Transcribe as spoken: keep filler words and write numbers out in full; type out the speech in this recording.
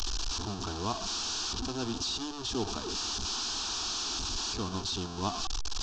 今回は再びチーム紹介です。今日のチームは